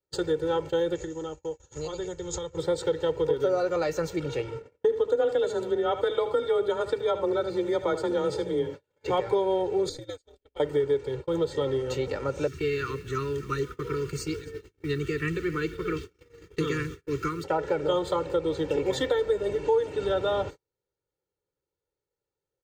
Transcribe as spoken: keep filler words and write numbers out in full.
से देते हैं, आप चाहे तकरीबन आपको आधे घंटे में सारा प्रोसेस करके आपको दे देंगे। पुर्तगाल का लाइसेंस भी नहीं चाहिए? नहीं, पुर्तगाल का लाइसेंस भी नहीं, आपका लोकल जो जहाँ से भी आप बांग्लादेश, इंडिया, पाकिस्तान जहाँ से भी है आपको उसी लाइसेंस पे बाइक दे देते हैं, कोई मसला नहीं है। ठीक है, मतलब कि आप जाओ बाइक पकड़ो किसी, यानी कि रेंट पे बाइक पकड़ो, ठीक है, और काम स्टार्ट कर दो, काम स्टार्ट कर दो उसी टाइम, उसी टाइम पे देंगे, कोई इनकी ज़्यादा